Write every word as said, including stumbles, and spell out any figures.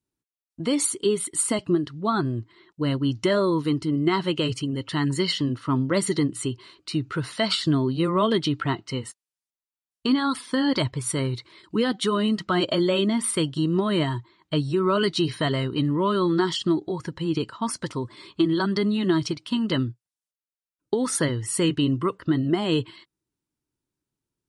This is segment one, where we delve into navigating the transition from residency to professional urology practice. In our third episode, we are joined by Elena Segui-Moya, a urology fellow in Royal National Orthopaedic Hospital in London, United Kingdom. Also, Sabine Brookman-May,